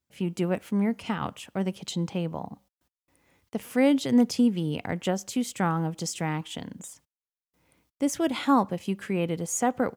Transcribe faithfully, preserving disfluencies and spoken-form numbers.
if you do it from your couch or the kitchen table. The fridge and the T V are just too strong of distractions. This would help if you created a separate